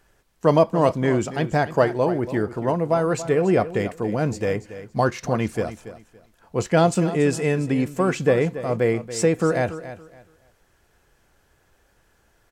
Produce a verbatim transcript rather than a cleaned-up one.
From Up North News, I'm Pat Kreitlow with your Coronavirus Daily Update for Wednesday, March twenty-fifth. Wisconsin is in the first day of a safer at